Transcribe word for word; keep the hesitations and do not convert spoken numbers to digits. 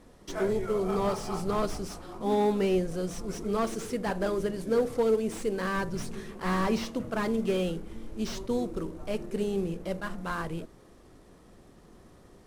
Tudo, nossos, nossos homens, os, os nossos cidadãos, eles não foram ensinados a estuprar ninguém. Estupro é crime, é barbárie.